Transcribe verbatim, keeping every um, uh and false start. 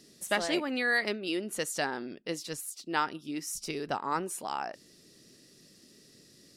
Especially like, when your immune system is just not used to the onslaught.